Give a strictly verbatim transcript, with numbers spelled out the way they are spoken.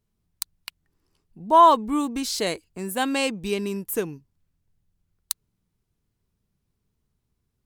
Ball blue bi hyɛ ndzɛmba ebien ntam.